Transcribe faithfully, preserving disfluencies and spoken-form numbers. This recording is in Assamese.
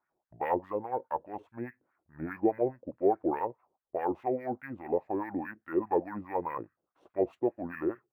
বাঘজানৰ আকস্মিক নিৰ্গমন কূপৰ পৰা পাৰ্শ্বৱৰ্তী জলাশয়লৈ তেল বাগৰি যোৱা নাই। স্পষ্ট কৰিলে